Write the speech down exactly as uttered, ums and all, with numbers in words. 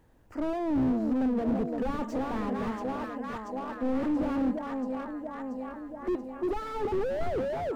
พรุ่งนี้มันวันหยุดราชการนะโอ้ยยังยังยังยังยังยังเลย